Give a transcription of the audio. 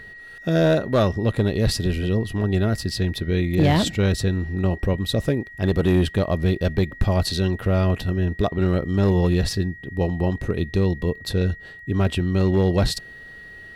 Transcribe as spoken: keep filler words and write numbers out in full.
Uh, well, looking at yesterday's results, Man United seem to be uh, yeah. straight in, no problem. So I think anybody who's got a big, a big partisan crowd, I mean, Blackburn were at Millwall yesterday, one one, pretty dull, but uh, imagine Millwall West